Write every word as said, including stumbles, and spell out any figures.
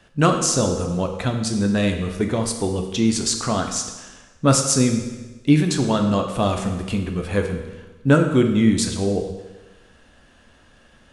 Not seldom what comes in the name of the gospel of Jesus Christ must seem, even to one not far from the kingdom of heaven, no good news at all.